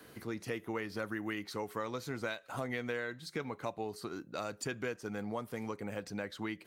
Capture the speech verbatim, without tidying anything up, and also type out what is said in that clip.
weekly takeaways every week. So for our listeners that hung in there, just give them a couple uh, tidbits and then one thing looking ahead to next week.